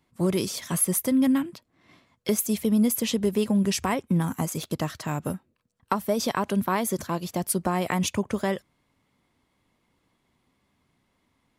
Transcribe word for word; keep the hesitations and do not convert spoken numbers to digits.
Wurde ich Rassistin genannt? Ist die feministische Bewegung gespaltener, als ich gedacht habe? Auf welche Art und Weise trage ich dazu bei, ein strukturell